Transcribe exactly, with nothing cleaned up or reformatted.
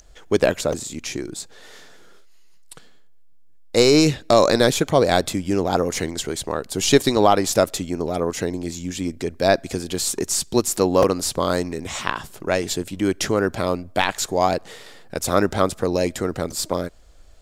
with the exercises you choose. A, oh, and I should probably add to unilateral training is really smart. So shifting a lot of your stuff to unilateral training is usually a good bet because it just, it splits the load on the spine in half, right? So if you do a two hundred pound back squat, that's one hundred pounds per leg, two hundred pounds of spine.